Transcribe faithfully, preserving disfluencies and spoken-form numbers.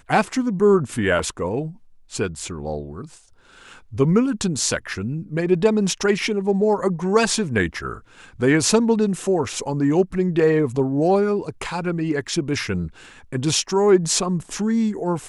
"After the bird fiasco," said Sir Lulworth, "the militant section made a demonstration of a more aggressive nature. They assembled in force on the opening day of the Royal Academy exhibition and destroyed some three or